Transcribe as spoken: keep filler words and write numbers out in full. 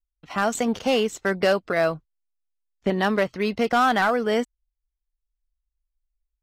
housing case for GoPro. The number three pick on our list